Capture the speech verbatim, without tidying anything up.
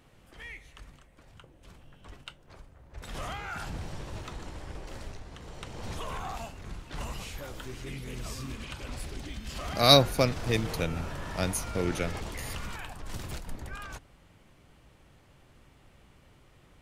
Ah, von hinten. Ein Soldier.